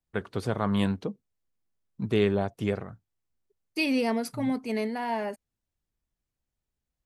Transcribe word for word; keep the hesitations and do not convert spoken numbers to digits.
recto cerramiento de la Tierra. Sí, digamos como tienen las,